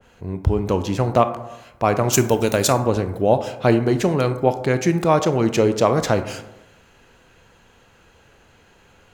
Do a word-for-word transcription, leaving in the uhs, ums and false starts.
潘導致衝突。拜登宣佈嘅第三個成果係美中兩國嘅專家將會聚集一齊